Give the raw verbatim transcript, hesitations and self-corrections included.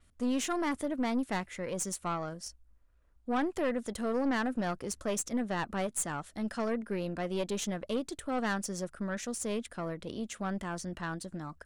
The usual method of manufacture is as follows. One-third of the total amount of milk is placed in a vat by itself and colored green by the addition of eight to twelve ounces of commercial sage color to each one thousand pounds of milk.